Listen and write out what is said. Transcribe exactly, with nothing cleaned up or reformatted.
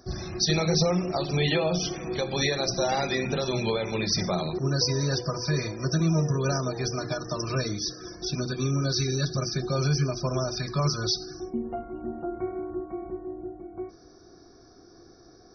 sinó que són els millors que podien estar dintre d'un govern municipal. Unes idees per fer. No tenim un programa que és una carta als Reis, sinó tenim unes idees per fer coses i una forma de fer coses.